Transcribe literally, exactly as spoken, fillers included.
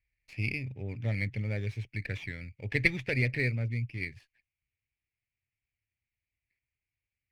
Sí, o realmente no le hayas explicación. ¿O qué te gustaría creer más bien que es?